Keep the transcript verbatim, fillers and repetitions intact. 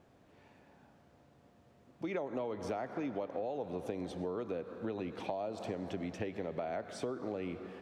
We don't know exactly what all of the things were that really caused him to be taken aback. Certainly,